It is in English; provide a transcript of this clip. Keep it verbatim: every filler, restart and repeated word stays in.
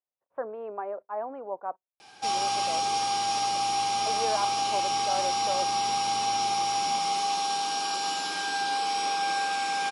For me, my I only woke up two years ago, a year after COVID started, so